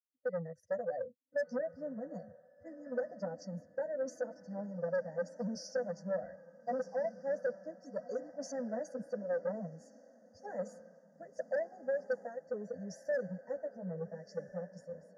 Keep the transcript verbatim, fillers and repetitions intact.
For the next getaway, book European women, premium luggage options, buttery soft Italian leather bags, and so much more. And it's all priced at fifty to eighty percent less than similar brands. Plus, points only worth for factories that use safe and ethical manufacturing practices.